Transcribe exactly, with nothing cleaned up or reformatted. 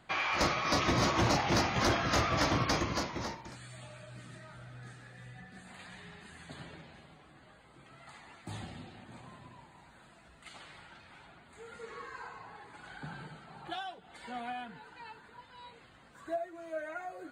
Go! Go, I am. Stay where I am.